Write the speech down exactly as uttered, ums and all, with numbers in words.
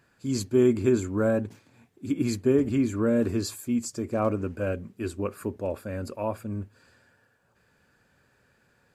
He's big, his red, he's big, he's red, his feet stick out of the bed is what football fans often